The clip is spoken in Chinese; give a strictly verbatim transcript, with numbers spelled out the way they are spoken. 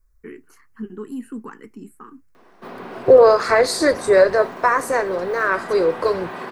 很多艺术馆的地方。我还是觉得巴塞罗那会有更